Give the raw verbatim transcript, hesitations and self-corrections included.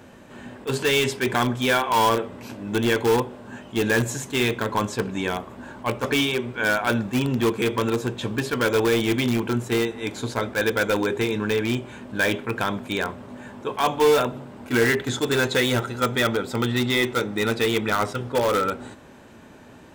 उसने इस पे काम किया और दुनिया को ये लेंसेज के का कॉन्सेप्ट दिया। और तकी अल-दीन जो कि पंद्रह सौ छब्बीस में पैदा हुए, ये भी न्यूटन से एक सौ साल पहले पैदा हुए थे, इन्होंने भी लाइट पर काम किया। तो अब क्रेडिट किसको देना चाहिए हकीकत में, अब समझ लीजिए, तक देना चाहिए इब्न आसिम को और